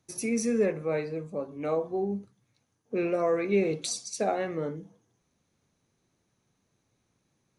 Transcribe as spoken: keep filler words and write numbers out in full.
His thesis advisor was Nobel laureate Simon